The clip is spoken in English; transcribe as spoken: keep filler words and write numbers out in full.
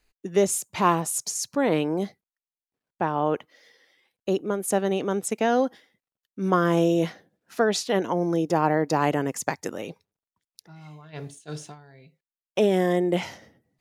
this past spring, about eight months, seven, eight months ago, my first and only daughter died unexpectedly. Oh, I am so sorry. And